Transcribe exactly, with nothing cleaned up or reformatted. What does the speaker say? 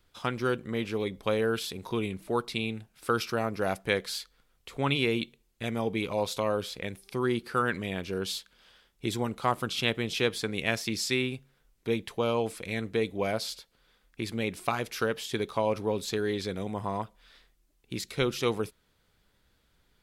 one hundred Major League players, including fourteen first-round draft picks, twenty-eight M L B All-Stars, and three current managers. He's won conference championships in the S E C, Big twelve, and Big West. He's made five trips to the College World Series in Omaha. He's coached over